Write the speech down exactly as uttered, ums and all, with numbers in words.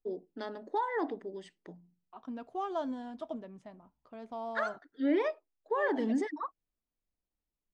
어, 나는 코알라도 보고 싶어. 아, 근데 코알라는 조금 냄새나. 그래서 왜? 코알라 코알라 냄새나?